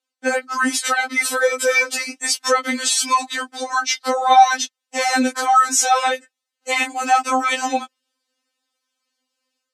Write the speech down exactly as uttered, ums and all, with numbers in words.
That grease trap is ripped empty, is prepping to smoke your porch, garage, and the car inside, and without the right home.